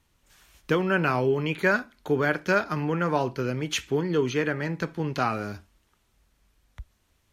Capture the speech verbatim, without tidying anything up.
Té una nau única coberta amb una volta de mig punt lleugerament apuntada.